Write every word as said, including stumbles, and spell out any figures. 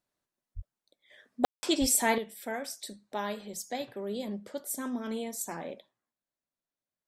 But he decided first to buy his bakery and put some money aside.